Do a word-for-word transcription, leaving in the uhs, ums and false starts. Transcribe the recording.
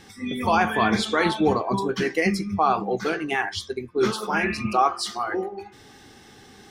The firefighter sprays water onto a gigantic pile or burning ash that includes flames and dark smoke.